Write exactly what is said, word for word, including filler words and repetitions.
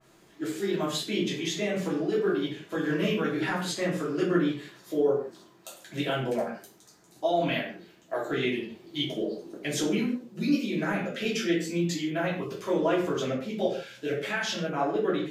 your freedom of speech. If you stand for liberty for your neighbor, you have to stand for liberty for the unborn. All men are created equal. And so we, we need to unite. The patriots need to unite with the pro-lifers and the people that are passionate about liberty.